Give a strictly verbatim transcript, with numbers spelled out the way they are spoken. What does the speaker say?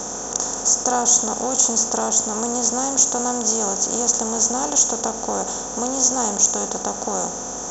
Страшно, очень страшно. Мы не знаем, что нам делать. Если мы знали, что такое, мы не знаем, что это такое.